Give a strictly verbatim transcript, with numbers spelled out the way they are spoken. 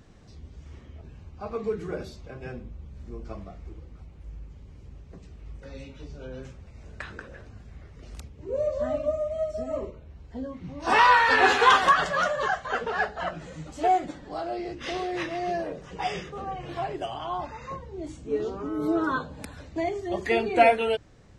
Have a good rest, and then you'll come back to work. Thank you, sir. Hi, sir. Hello po. Sir, what are you doing here? Hi, hi, dog. I missed you. Nice to see you. Okay, I'm tired of it.